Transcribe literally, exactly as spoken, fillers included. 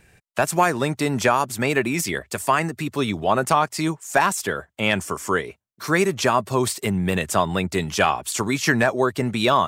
That's why LinkedIn Jobs made it easier to find the people you want to talk to faster and for free. Create a job post in minutes on LinkedIn Jobs to reach your network and beyond.